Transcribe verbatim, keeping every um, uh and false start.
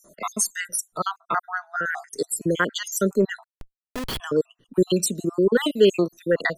aspects of our lives. It's not just something that we know. We need to be living through it as